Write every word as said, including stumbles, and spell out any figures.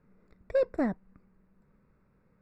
Pip-pap.